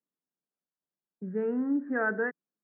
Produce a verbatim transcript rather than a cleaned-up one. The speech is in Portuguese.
Gente, eu adorei.